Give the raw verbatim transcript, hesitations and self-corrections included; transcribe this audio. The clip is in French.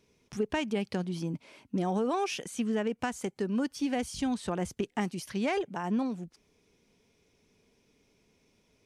Vous ne pouvez pas être directeur d'usine. Mais en revanche, si vous n'avez pas cette motivation sur l'aspect industriel, bah non, vous